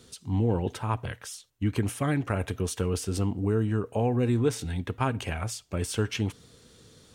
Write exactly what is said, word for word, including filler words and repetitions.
moral topics. You can find Practical Stoicism where you're already listening to podcasts by searching